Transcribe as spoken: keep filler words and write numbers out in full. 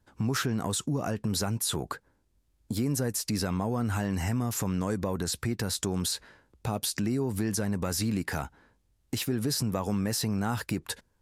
Muscheln aus uraltem Sandzug. Jenseits dieser Mauern hallen Hämmer vom Neubau des Petersdoms. Papst Leo will seine Basilika. Ich will wissen, warum Messing nachgibt